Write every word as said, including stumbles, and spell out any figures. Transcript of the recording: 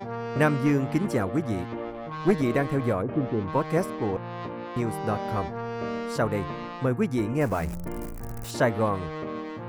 Nam Dương kính chào quý vị. Quý vị đang theo dõi chương trình podcast của news chấm com. Sau đây, mời quý vị nghe bài Sài Gòn,